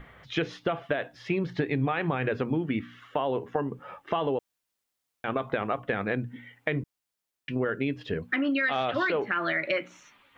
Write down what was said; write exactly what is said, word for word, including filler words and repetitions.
just stuff that seems to, in my mind, as a movie, follow from follow down, up, down, up, down, and and where it needs to. I mean, you're a storyteller. Uh, so, it's